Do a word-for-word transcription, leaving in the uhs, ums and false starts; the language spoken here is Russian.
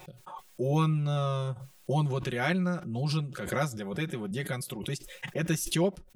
он, он вот реально нужен как раз для вот этой вот деконструкции. То есть это стёб